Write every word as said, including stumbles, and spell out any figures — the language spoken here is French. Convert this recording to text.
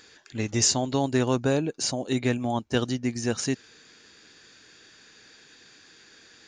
Les descendants des rebelles sont également interdits d'exercer